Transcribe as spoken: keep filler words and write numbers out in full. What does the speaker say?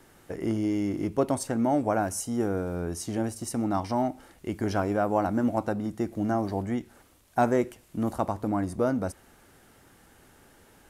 Et, et potentiellement, voilà, si, euh, si j'investissais mon argent et que j'arrivais à avoir la même rentabilité qu'on a aujourd'hui avec notre appartement à Lisbonne, bah,